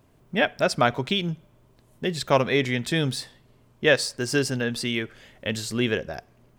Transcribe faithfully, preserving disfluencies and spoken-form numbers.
Yep, that's Michael Keaton. They just called him Adrian Toomes. Yes, this is an M C U, and just leave it at that.